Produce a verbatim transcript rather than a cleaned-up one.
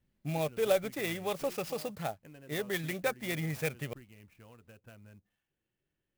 ମତେ ଲାଗୁଛି ଏଇ ବର୍ଷ ଶେଷ ସୁଦ୍ଧା ଏ ବିଲ୍ଡିଂଟା ତିଆରି ହେଇସାରିଥିବ।